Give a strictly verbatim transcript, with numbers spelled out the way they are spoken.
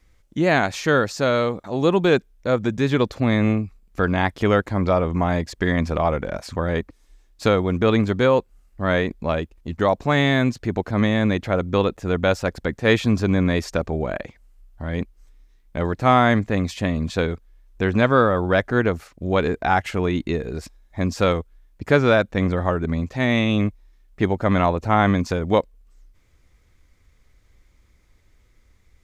Yeah, sure. So a little bit of the digital twin vernacular comes out of my experience at Autodesk, right? So when buildings are built, right, like you draw plans, people come in, they try to build it to their best expectations, and then they step away, right? Over time, things change. So there's never a record of what it actually is. And so because of that, things are harder to maintain. People come in all the time and say, well,